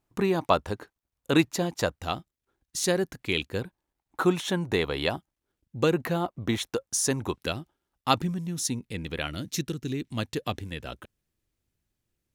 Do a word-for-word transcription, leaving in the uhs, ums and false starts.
പ്രിയ പഥക്, റിച്ച ചദ്ദ, ശരത് കേൽക്കർ, ഗുൽഷൻ ദേവയ്യ, ബർഖ ബിഷ്ത് സെൻഗുപ്ത, അഭിമന്യു സിംഗ് എന്നിവരാണ് ചിത്രത്തിലെ മറ്റ് അഭിനേതാക്കൾ.